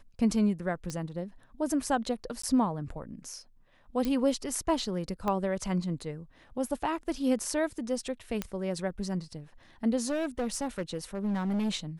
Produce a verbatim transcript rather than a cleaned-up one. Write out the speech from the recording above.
continued the representative, was a subject of small importance. What he wished especially to call their attention to was the fact that he had served the district faithfully as representative and deserved their suffrages for renomination.